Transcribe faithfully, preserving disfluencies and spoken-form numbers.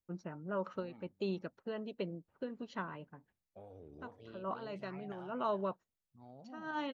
คุณแชมป์เราเคยไปอืมตีกับเพื่อนที่เป็นเพื่อนผู้ชายค่ะโอ้โหแบบมีทะเลาะอะไรมีผู้กันไม่รู้ชายเหรอแล้วเราแบบโอ้ใช่